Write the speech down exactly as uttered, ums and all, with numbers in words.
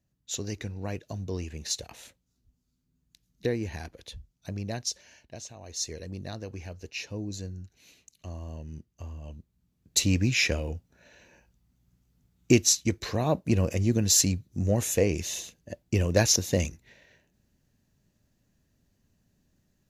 so they can write unbelieving stuff. There you have it. I mean, that's that's how I see it. I mean, now that we have the Chosen um, um, T V show, it's, you prob, you know, and you're going to see more faith. You know, that's the thing.